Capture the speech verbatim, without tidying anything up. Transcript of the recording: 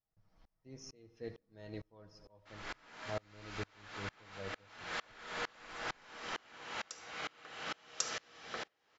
These Seifert manifolds often have many differentiation writers in them.